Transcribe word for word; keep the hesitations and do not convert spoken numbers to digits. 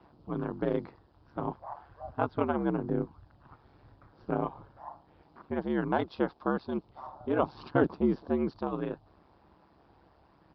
when they're big. So that's what I'm going to do. So if you're a night shift person, you don't start these things till the